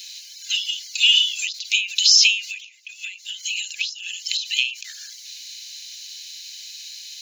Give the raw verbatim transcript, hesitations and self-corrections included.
whole goal is to be able to see what you're doing on the other side of this paper.